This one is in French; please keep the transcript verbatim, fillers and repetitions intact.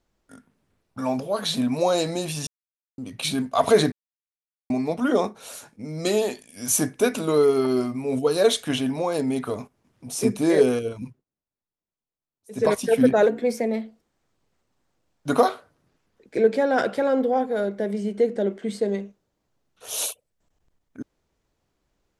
L'endroit que j'ai le moins aimé visiter, mais que j'ai- après j'ai pas le monde non plus, hein, mais c'est peut-être le mon voyage que j'ai le moins aimé, quoi. C'était Ok. euh, Et c'était c'est lequel que tu as particulier. le plus aimé? De quoi? Lequel, quel endroit que tu as visité que tu as le plus aimé?